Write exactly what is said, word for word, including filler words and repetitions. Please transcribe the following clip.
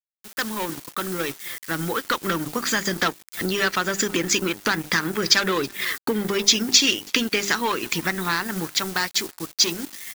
tâm hồn của con người và mỗi cộng đồng quốc gia dân tộc. Như Phó Giáo sư Tiến sĩ Nguyễn Toàn Thắng vừa trao đổi, cùng với chính trị, kinh tế xã hội thì văn hóa là một trong ba trụ cột chính